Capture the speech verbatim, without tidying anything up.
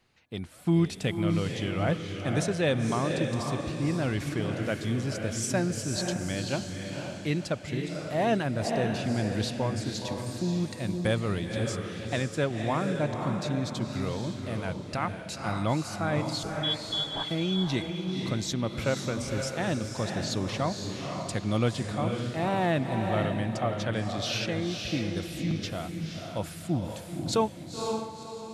in food technology, right? And this is a multidisciplinary field that uses the senses to measure, interpret, and understand human responses to food and beverages. And it's a one that continues to grow and adapt alongside changing consumer preferences and, of course, the social, technological, and environmental challenges shaping the future of food. So,